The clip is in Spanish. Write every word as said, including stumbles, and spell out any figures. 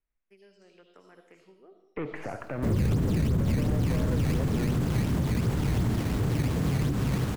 Filosuelo tomarte el jugo. Exactamente.